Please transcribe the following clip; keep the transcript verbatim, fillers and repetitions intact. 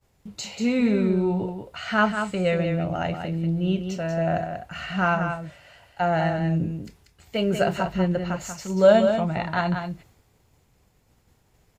to have fear in your life, and you need to have um, things that have happened in the past to learn from it. And